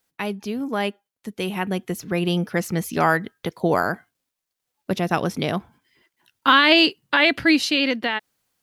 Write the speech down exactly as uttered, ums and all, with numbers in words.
I do like that they had like this raiding Christmas yard decor, which I thought was new. I I appreciated that.